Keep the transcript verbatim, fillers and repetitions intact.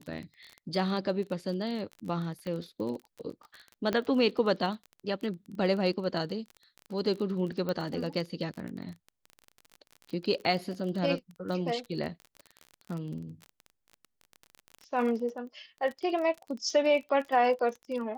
है। जहाँ कभी पसंद आए वहां से उसको, मतलब तू मेरे को बता या अपने बड़े भाई को बता दे, वो तेरे को ढूंढ के बता देगा हम्म, कैसे क्या करना है, क्योंकि ऐसे समझाना ठीक थोड़ा है। मुश्किल है। हम। समझे समझे। अरे ठीक है, मैं खुद से भी एक बार ट्राई करती हूँ।